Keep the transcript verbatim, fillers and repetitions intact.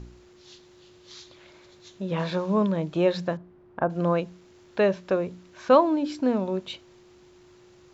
Я живу, надежда одной тестовый солнечный луч.